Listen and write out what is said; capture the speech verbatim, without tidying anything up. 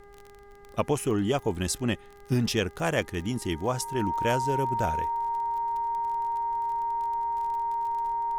Apostolul Iacov ne spune: încercarea credinței voastre lucrează răbdare.